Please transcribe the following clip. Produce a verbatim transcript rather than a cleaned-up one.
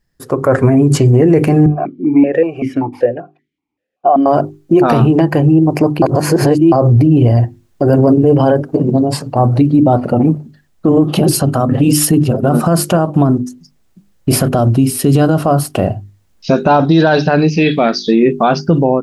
तो करना ही चाहिए, लेकिन मेरे हिसाब से ना आ, ये हाँ। कहीं ना कहीं मतलब कि शताब्दी है। अगर वंदे भारत के अंदर मैं शताब्दी की बात करूं, तो क्या शताब्दी से ज्यादा फास्ट आप मान कि शताब्दी से ज्यादा फास्ट है? शताब्दी राजधानी से ही फास्ट है, ये फास्ट तो बहुत